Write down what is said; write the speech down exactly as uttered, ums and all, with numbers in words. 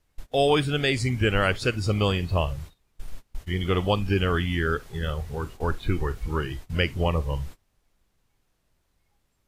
always an amazing dinner. I've said this a million times. You're going to go to one dinner a year, you know, or or two or three. Make one of them.